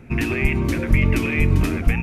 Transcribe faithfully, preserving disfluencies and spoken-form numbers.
Delayed, gonna be delayed. I've been